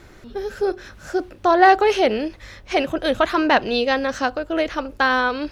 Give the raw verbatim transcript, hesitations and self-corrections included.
คือคือตอนแรกก็เห็นเห็นคนอื่นเขาทำแบบนี้กันนะคะก้อยก็เลยทำตาม